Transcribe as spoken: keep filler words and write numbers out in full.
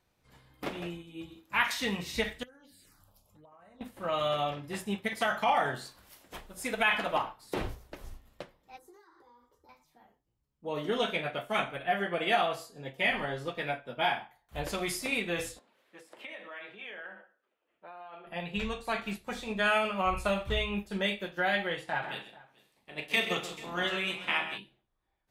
the Action Shifters line from Disney Pixar Cars. Let's see the back of the box. That's not back, that's front. Well, you're looking at the front, but everybody else in the camera is looking at the back. And so we see this, this kid right here, um, and he looks like he's pushing down on something to make the drag race happen. And the kid looks really happy.